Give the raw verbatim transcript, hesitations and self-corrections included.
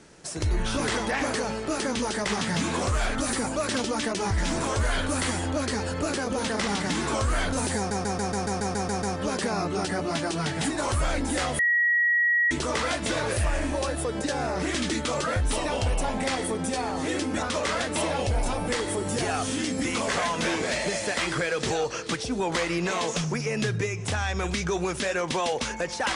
Blacka, blacka, blacka, blacka. Blacka, blacka, blacka, blacka. Blacka, blacka, blacka, blacka. Blacka, blacka, blacka, blacka, blacka. See that fine girl, be correct, baby. Fine boy for dia, him be correct. See that better guy for dia, him be correct. See that better babe for dia, she be correct, baby. Mister Incredible, but you already know we in the big time and we going federal. A